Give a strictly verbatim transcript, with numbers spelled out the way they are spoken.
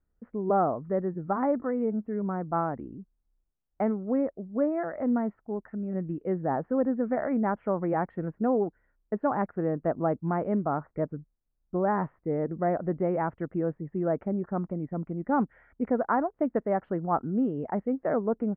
love that is vibrating through my body. And where, where in my school community is that? So it is a very natural reaction. It's no, it's no accident that like my inbox gets blasted right the day after P O C C, like, can you come, can you come, can you come? Because I don't think that they actually want me. I think they're looking